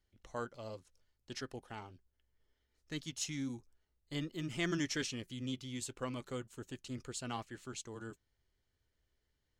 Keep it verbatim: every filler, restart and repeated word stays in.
part of the Triple Crown. Thank you to in, in Hammer Nutrition. If you need to use a promo code for fifteen percent off your first order,